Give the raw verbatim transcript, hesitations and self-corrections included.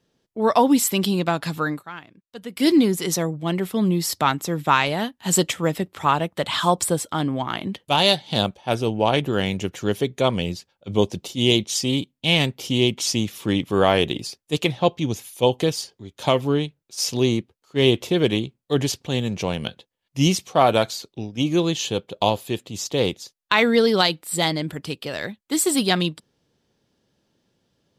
We're always thinking about covering crime. But the good news is our wonderful new sponsor, Viia, has a terrific product that helps us unwind. Viia Hemp has a wide range of terrific gummies of both the T H C and T H C-free varieties. They can help you with focus, recovery, sleep, creativity, or just plain enjoyment. These products legally ship to all fifty states. I really liked Zen in particular. This is a yummy